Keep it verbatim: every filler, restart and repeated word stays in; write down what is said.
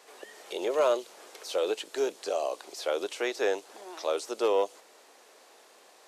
In you run. Throw the... Good dog. You throw the treat in. Right. Close the door.